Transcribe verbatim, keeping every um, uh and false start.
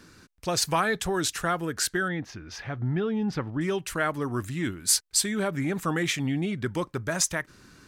Plus, Viator's travel experiences have millions of real traveler reviews, so you have the information you need to book the best activities.